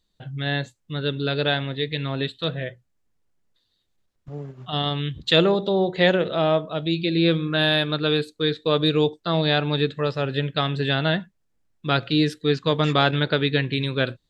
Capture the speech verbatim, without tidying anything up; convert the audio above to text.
मैं मतलब लग रहा है मुझे कि नॉलेज तो है। हम्म। अम चलो तो खैर, अ, अभी के लिए मैं मतलब इसको इसको अभी रोकता हूँ यार, मुझे थोड़ा सा अर्जेंट काम से जाना है। बाकी इस क्विज को अपन बाद में कभी कंटिन्यू करते हैं।